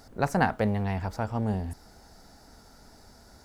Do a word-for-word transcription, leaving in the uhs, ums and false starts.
ลักษณะเป็นยังไงครับสร้อยข้อมือ